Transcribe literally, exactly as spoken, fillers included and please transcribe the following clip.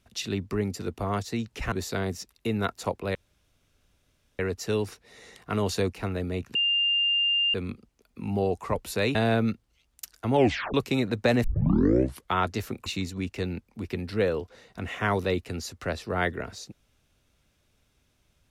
actually bring to the party? Can the sides in that top layer a tilth, and also can they make them more crop safe? Um, I'm also looking at the benefit of our different species we can we can drill and how they can suppress ryegrass.